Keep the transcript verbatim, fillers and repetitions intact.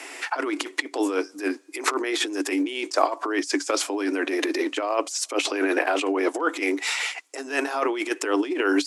How do we give people the, the information that they need to operate successfully in their day-to-day jobs, especially in an agile way of working? And then how do we get their leaders